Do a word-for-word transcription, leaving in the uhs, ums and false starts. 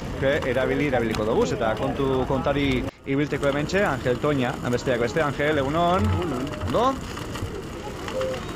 erabili erabiliko dugu, eta kontu kontari ibilteko hementxe, Angel Toña, besteak beste, Angel, egunon. Ondo?